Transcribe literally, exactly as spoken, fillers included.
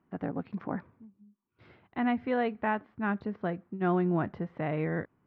that they're looking for. Mm-hmm. And I feel like that's not just like knowing what to say or